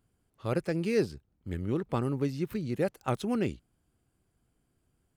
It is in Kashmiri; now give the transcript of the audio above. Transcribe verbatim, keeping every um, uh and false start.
حیرت انگیز! مےٚ میول پنن وظیفہٕ یہ ریتھ اژوُنُے!